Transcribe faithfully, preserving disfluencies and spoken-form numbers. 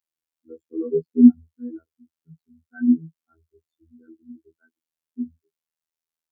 Los colores que maneja el artista son cálidos, a excepción de algunos detalles distintos.